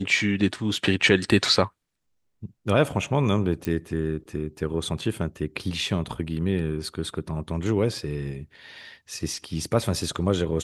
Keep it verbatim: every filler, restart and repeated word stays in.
études et tout, spiritualité, tout ça. Ouais, franchement, non, mais tes, tes, tes, tes ressentis, enfin, tes clichés, entre guillemets, euh, ce que, ce que tu as entendu, ouais, c'est, c'est ce qui se passe. Enfin, c'est ce que moi j'ai